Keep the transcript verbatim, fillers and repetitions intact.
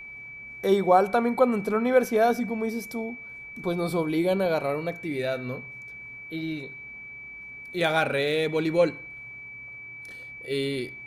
E igual también cuando entré a la universidad, así como dices tú, pues nos obligan a agarrar una actividad, ¿no? Y, y agarré voleibol. Y